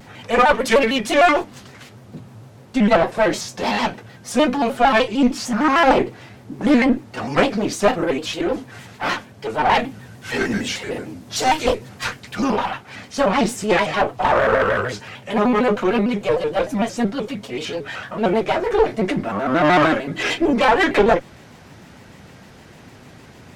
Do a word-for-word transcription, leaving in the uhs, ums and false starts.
an opportunity to do that first step. Simplify each side. Then don't make me separate you. Divide, finish him, check it. So I see I have errors, and I'm going to put them together. That's my simplification. I'm going to gather, collect, and combine. Gather, collect.